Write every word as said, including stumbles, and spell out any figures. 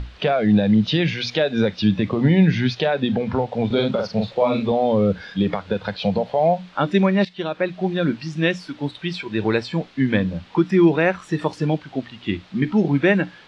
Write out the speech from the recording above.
qu'à une amitié, jusqu'à des activités communes, jusqu'à des bons plans qu'on se donne parce qu'on se croise dans euh, les parcs d'attractions d'enfants. Un témoignage qui rappelle combien le business se construit sur des relations humaines. Côté horaire, c'est forcément plus compliqué. Mais pour Ruben,